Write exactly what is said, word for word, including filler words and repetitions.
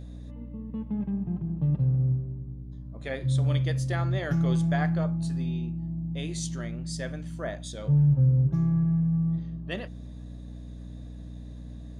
Okay, so when it gets down there, it goes back up to the A string, seventh fret. So then it